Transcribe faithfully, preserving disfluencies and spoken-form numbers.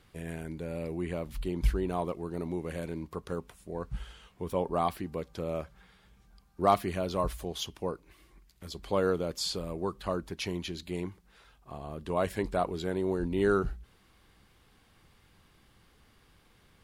And uh, we have game three now that we're going to move ahead and prepare for without Rafi. But uh, Rafi has our full support. As a player that's uh, worked hard to change his game, uh, do I think that was anywhere near